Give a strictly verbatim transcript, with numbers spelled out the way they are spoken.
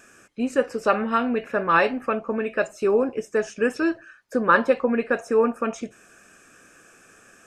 Dieser Zusammenhang mit Vermeiden von Kommunikation ist der Schlüssel zu mancher Kommunikation von Schizophrenen.